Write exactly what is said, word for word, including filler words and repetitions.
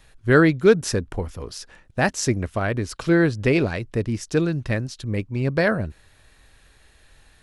"Very good," said Porthos. "That signified as clear as daylight that he still intends to make me a baron."